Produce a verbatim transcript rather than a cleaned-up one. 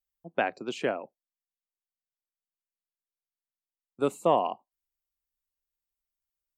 Back to the show. The Thaw.